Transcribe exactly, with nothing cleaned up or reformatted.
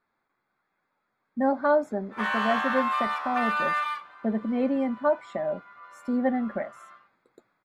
Milhausen is the resident sexologist for the Canadian talk show Steven and Chris.